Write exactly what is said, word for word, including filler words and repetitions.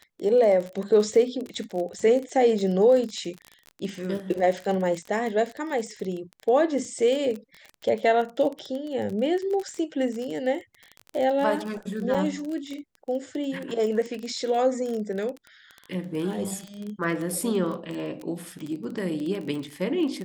E levo, porque eu sei que, tipo, se a gente sair de noite e fi- e vai ficando mais tarde, vai ficar mais frio. Pode ser que aquela touquinha, mesmo simplesinha, né? Vai Ela te me ajudar. ajude com o frio e ainda fica estilosinha, entendeu? É bem isso. Aí, Mas assim, ó, é, o frio daí é bem diferente